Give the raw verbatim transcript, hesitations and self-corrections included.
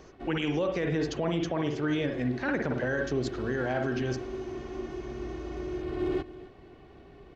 When you look at his twenty twenty-three and, and kind of compare it to his career averages,